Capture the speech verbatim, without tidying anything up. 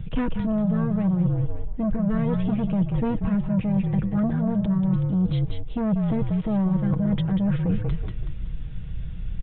The captain was well ready, and provided he could get three passengers at one hundred dollars each, he would set sail without much other freight.